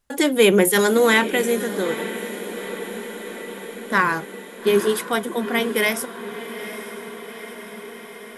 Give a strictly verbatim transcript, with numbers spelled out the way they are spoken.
na T V, mas ela não é apresentadora. Tá. E a gente pode comprar ingresso